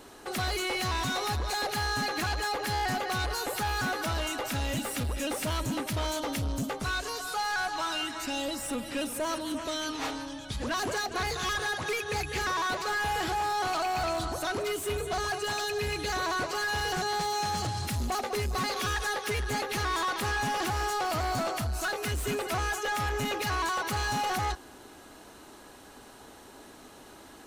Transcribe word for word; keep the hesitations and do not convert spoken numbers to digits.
सुख संपन्न राजा भाई आरती के खावे हो, सन्नी सिंह भजन गावे हो, बब्बी भाई आरती दिखावे हो, सन्नी सिंह भजन गावे हो।